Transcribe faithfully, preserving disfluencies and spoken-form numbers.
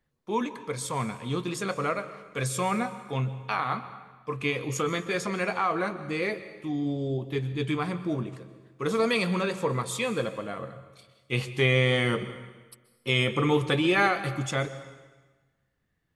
Public persona. Ellos utilizan la palabra persona con A porque usualmente de esa manera hablan de tu, de, de tu imagen pública. Por eso también es una deformación de la palabra. Este, eh, pero me gustaría escuchar